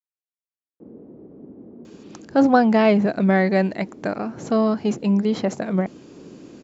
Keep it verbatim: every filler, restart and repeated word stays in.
Cause one guy is an American actor, so his English has the American